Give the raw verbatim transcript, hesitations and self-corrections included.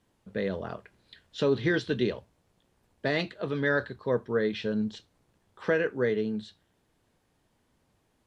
bailout. So here's the deal. Bank of America Corporation's credit ratings